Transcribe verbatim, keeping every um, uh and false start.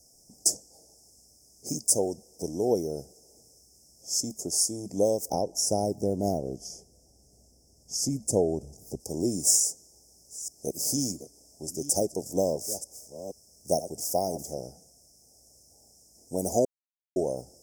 He told the lawyer she pursued love outside their marriage. She told the police that he was the type of love that would find her. When home